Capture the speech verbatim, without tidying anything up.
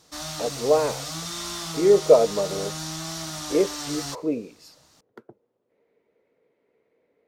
At last, dear godmother, if you please.